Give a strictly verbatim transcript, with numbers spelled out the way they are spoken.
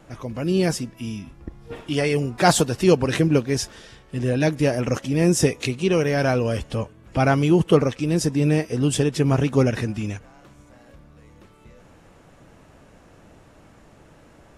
las compañías y, y, y hay un caso testigo, por ejemplo, que es el de la láctea, el rosquinense, que quiero agregar algo a esto. Para mi gusto, el rosquinense tiene el dulce de leche más rico de la Argentina.